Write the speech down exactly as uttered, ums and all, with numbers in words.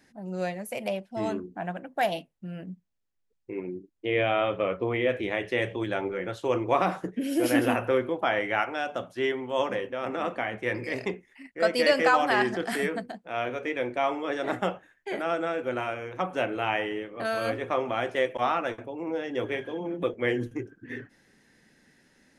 và người nó sẽ đẹp hơn Ừ. và nó vẫn khỏe. Ừ. Ừ. Như ờ, vợ tôi á, thì hay chê tôi là người nó suôn quá cho nên là tôi cũng phải gắng ờ, tập gym vô để cho nó cải thiện cái Có cái tí cái đường cái cong body à? chút xíu. Ờ, có tí đường cong cho nó cho nó nó gọi là hấp dẫn lại vợ, Ừ. chứ không bà ấy chê quá là cũng nhiều khi cũng bực mình.